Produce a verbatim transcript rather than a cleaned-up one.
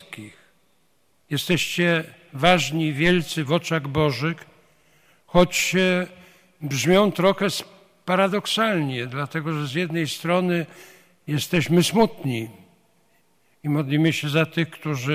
Jesteście ważni i wielcy w oczach Bożych, choć brzmią trochę paradoksalnie, dlatego że z jednej strony jesteśmy smutni i modlimy się za tych, którzy